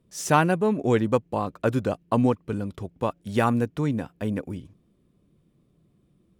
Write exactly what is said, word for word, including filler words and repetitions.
ꯁꯥꯟꯅꯕꯝ ꯑꯣꯏꯔꯤꯕ ꯄꯥꯔꯛ ꯑꯗꯨꯗ ꯑꯃꯣꯠꯄ ꯂꯪꯊꯣꯛꯄ ꯌꯥꯝꯅ ꯇꯣꯏꯅ ꯑꯩꯅ ꯎꯏ꯫